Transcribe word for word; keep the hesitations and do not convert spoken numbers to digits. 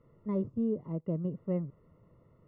I see I can make friend